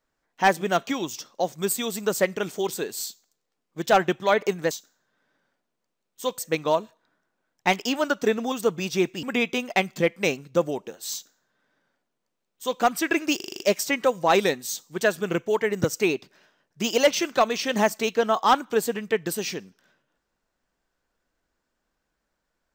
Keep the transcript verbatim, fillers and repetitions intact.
has been accused of misusing the central forces which are deployed in West so Bengal, and even the Trinamool, the B J P, intimidating and threatening the voters. So considering the extent of violence which has been reported in the state, the Election Commission has taken an unprecedented decision